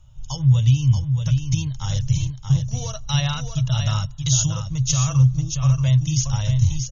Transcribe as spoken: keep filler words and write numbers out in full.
अव्वलीन तक तीन आयतें। रुकू और आयात की तादाद इस सूरत में चार रुकू और पैंतीस आयत हैं।